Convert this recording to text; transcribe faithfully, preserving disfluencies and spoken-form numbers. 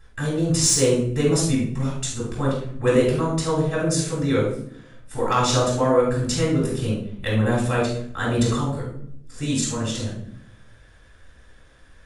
I mean to say, they must be brought to the point where they cannot tell the heavens from the earth. For I shall tomorrow contend with the king, and when I fight, I mean to conquer. Please to understand.